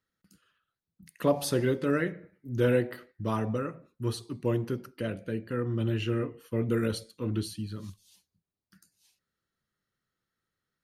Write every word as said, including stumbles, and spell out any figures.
Club secretary Derek Barber was appointed caretaker manager for the rest of the season.